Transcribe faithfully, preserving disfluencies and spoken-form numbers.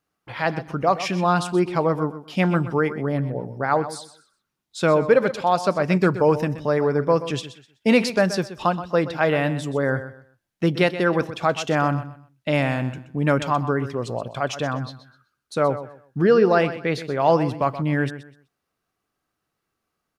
had the production last week. However, Cameron Brate ran more routes. So a bit of a toss-up. I think they're both in play where they're both just inexpensive punt play tight ends where they get there with a touchdown, and we know Tom Brady throws a lot of touchdowns. So really like basically all these Buccaneers.